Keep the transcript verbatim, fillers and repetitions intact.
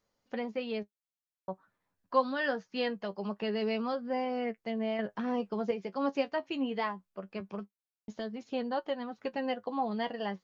frente y es cómo lo siento, como que debemos de tener, ay, ¿cómo se dice? Como cierta afinidad, porque por estás diciendo tenemos que tener como una relación